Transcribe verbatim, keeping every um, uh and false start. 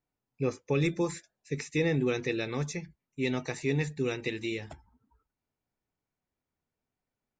Los pólipos se extienden durante la noche y en ocasiones durante el día.